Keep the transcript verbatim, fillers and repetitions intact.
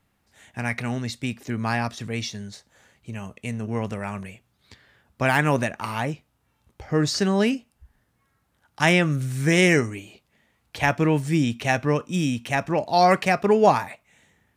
And I can only speak through my observations, you know, in the world around me. But I know that I, personally, I am very, capital V, capital E, capital R, capital Y,